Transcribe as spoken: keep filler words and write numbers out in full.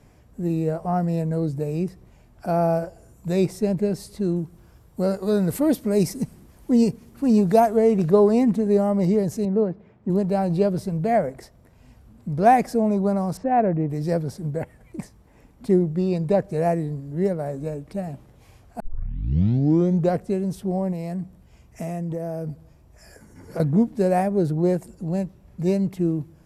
the uh, Army in those days. Uh, they sent us to, well, well in the first place, when you, when you got ready to go into the Army here in Saint Louis, you went down to Jefferson Barracks. Blacks only went on Saturday to Jefferson Barracks to be inducted. I didn't realize that at the time. We were inducted and sworn in, and uh, a group that I was with went then to